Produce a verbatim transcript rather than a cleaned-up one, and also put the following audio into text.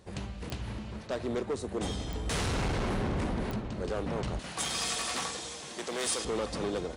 ताकि मेरे को सुकून मिले। मैं जानता हूँ कि तुम्हें ये सब थोड़ा अच्छा नहीं लग रहा,